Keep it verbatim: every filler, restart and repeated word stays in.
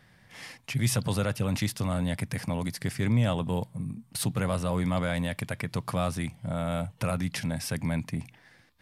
Či vy sa pozeráte len čisto na nejaké technologické firmy, alebo sú pre vás zaujímavé aj nejaké takéto kvázi uh, tradičné segmenty?